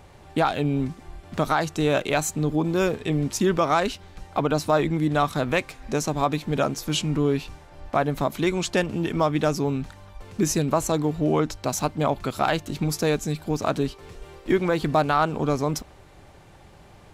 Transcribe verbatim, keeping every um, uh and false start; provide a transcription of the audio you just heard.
ja, im Bereich der ersten Runde im Zielbereich, aber das war irgendwie nachher weg. Deshalb habe ich mir dann zwischendurch bei den Verpflegungsständen immer wieder so ein bisschen Wasser geholt. Das hat mir auch gereicht. Ich musste jetzt nicht großartig irgendwelche Bananen oder sonst